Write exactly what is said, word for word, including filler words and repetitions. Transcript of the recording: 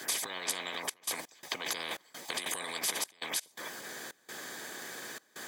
for Arizona and to make a, a deep run and win six games.